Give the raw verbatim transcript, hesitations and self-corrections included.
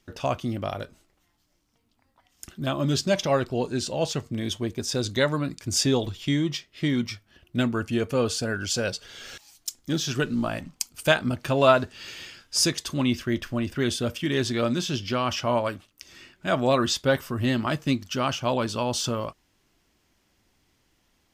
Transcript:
talking about it. Now, in this next article is also from Newsweek. It says government concealed huge, huge number of U F Os, Senator says. This is written by Fatma Khaled, six twenty-three twenty-three, so a few days ago, and this is Josh Hawley. I have a lot of respect for him. I think Josh Hawley is also